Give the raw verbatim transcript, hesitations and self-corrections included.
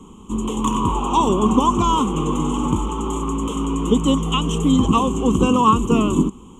Oh, und Bonga mit dem Anspiel auf Othello Hunter.